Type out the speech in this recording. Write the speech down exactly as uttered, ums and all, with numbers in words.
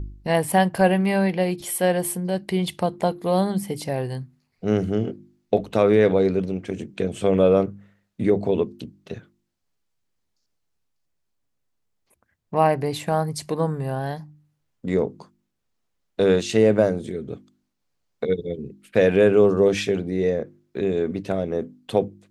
Yani sen Caramio ile ikisi arasında pirinç patlaklı olanı mı seçerdin? Hı hı. Octavia'ya bayılırdım çocukken. Sonradan yok olup gitti. Vay be, şu an hiç bulunmuyor ha. Yok. Ee, şeye benziyordu. Ee, Ferrero Rocher diye e, bir tane top